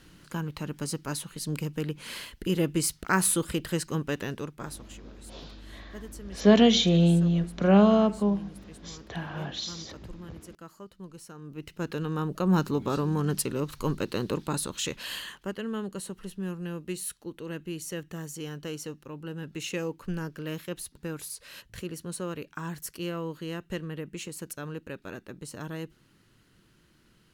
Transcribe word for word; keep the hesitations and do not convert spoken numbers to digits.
განვითარებაზე პასუხისმგებელი პირების პასუხი დღეს კომპეტენტურ პასუხში მოგესმით. Заражение, право, старс. Თურმანიძე გახლავთ, მოგესალმებით ბატონო მამუკა, მადლობა რომ მონაწილეობთ კომპეტენტურ პასუხში. ბატონო მამუკა, სოფლის მეურნეობის კულტურები ისევ დაზიანდა, ისევ პრობლემები შეუქმნა, გლეხებს ბევრს თხილის მოსავარი არც კი აუღია, ფერმერების შესაწამლი პრეპარატების არაებ